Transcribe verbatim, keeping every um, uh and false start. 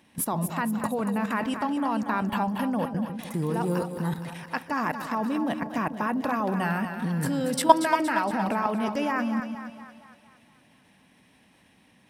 สองพัน คนนะคะที่ต้องนอนตามท้องถนนถือว่าเยอะนะอากาศเขาไม่เหมือนอากาศบ้านเรานะคือช่วงหน้าหนาวของเราเนี่ยก็ยัง